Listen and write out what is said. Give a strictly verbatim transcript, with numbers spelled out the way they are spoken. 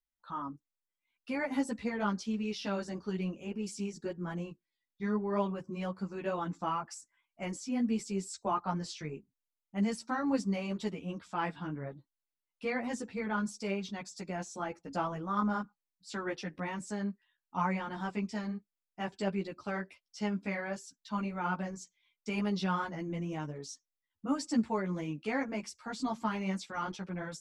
com. Garrett has appeared on T V shows including A B C's Good Money, Your World with Neil Cavuto on Fox, and C N B C's Squawk on the Street, and his firm was named to the Inc five hundred. Garrett has appeared on stage next to guests like the Dalai Lama, Sir Richard Branson, Ariana Huffington, F W de Klerk, Tim Ferriss, Tony Robbins, Damon John, and many others. Most importantly, Garrett makes personal finance for entrepreneurs